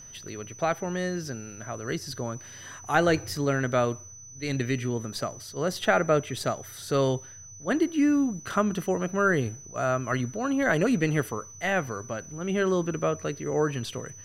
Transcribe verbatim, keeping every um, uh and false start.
actually what your platform is and how the race is going. I like to learn about the individual themselves. So let's chat about yourself. So when did you come to Fort McMurray? Um, are you born here? I know you've been here forever, but let me hear a little bit about like your origin story.